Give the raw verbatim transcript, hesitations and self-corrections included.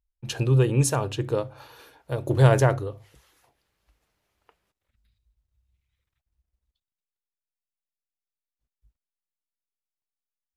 程度的影响这个呃股票的价格。